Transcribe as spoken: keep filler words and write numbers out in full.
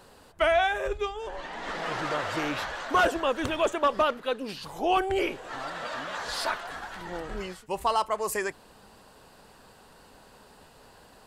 Inferno! Mais uma vez, mais uma vez o negócio é babado por causa dos Rony! Saco! Isso. Vou falar pra vocês aqui.